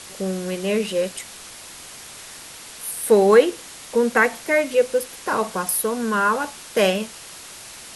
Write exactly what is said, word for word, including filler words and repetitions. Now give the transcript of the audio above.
com um energético, foi com taquicardia pro hospital, passou mal até